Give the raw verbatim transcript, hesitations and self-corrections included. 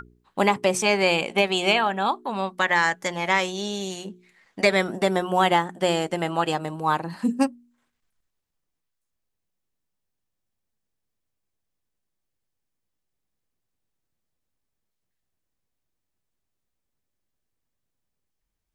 una especie de, de video, ¿no? Como para tener ahí de, mem- de memoria, de, de memoria, memoir.